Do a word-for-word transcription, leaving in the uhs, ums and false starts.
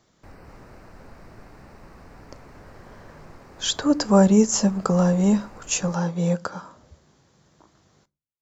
что творится в голове у человека